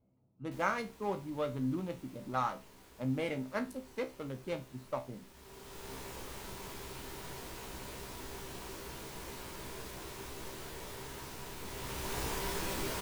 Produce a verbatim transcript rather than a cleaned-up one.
The guys thought he was a lunatic at large and made an unsuccessful attempt to stop him.